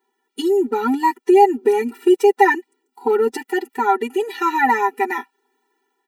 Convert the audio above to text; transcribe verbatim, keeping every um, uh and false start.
ᱤᱧ ᱵᱟᱝ ᱞᱟᱹᱠᱛᱤᱭᱟᱱ ᱵᱮᱝᱠ ᱯᱷᱤ ᱪᱮᱛᱟᱱ ᱠᱷᱚᱨᱚᱪ ᱟᱠᱟᱱ ᱠᱟᱹᱣᱰᱤ ᱛᱮᱧ ᱦᱟᱦᱟᱲᱟ ᱟᱠᱟᱱᱟ ᱾